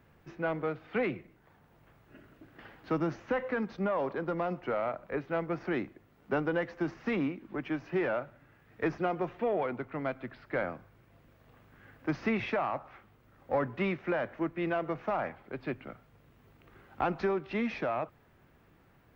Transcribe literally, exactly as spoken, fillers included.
Number three. So the second note in the mantra is number three. Then the next is C, which is here, is number four in the chromatic scale. The C sharp or D flat would be number five, et cetera. Until G sharp